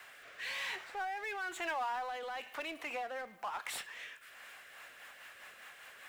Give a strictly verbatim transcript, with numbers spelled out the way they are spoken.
So every once in a while, I like putting together a box